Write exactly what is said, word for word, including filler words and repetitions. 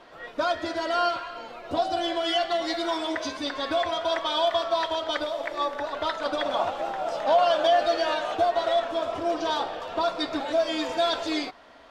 Dajte da na, pozdravimo jednog i drugog učesnika. Dobra borba, oba dva borba, do, baka dobra. Ova je medalja, dobar otpor pruža Bakitu koji znači